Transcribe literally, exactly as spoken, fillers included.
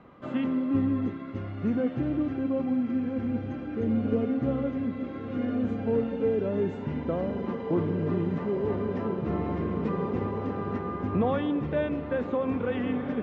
Sin mí, dime que no te va muy bien, que en realidad quieres volver a estar conmigo. No intentes sonreír.